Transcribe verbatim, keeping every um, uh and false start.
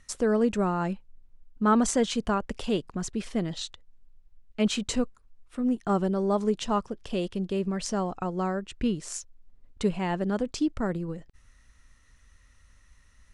It's thoroughly dry. Mamma said she thought the cake must be finished, and she took from the oven a lovely chocolate cake and gave Marcella a large piece to have another tea party with.